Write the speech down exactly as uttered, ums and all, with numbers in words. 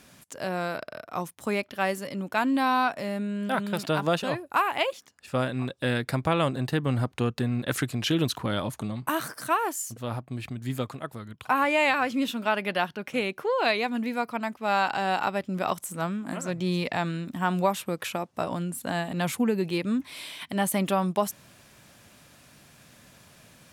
äh, auf Projektreise in Uganda im Ja, krass, da April. war ich auch. Ah, echt? Ich war in äh, Kampala und Entebbe und habe dort den African Children's Choir aufgenommen. Ach, krass. Und habe mich mit Viva Con Aqua getroffen. Ah, ja, ja, habe ich mir schon gerade gedacht. Okay, cool. Ja, mit Viva Con Aqua äh, arbeiten wir auch zusammen. Also die ähm, haben einen Wash-Workshop bei uns äh, in der Schule gegeben, in der Sankt John Boston.